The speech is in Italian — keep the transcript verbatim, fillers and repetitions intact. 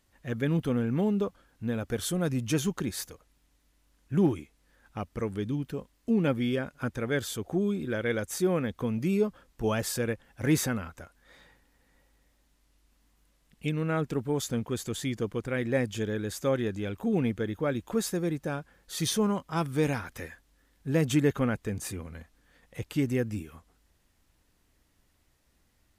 è venuto nel mondo nella persona di Gesù Cristo. Lui ha provveduto una via attraverso cui la relazione con Dio può essere risanata. In un altro posto in questo sito potrai leggere le storie di alcuni per i quali queste verità si sono avverate. Leggile con attenzione e chiedi a Dio.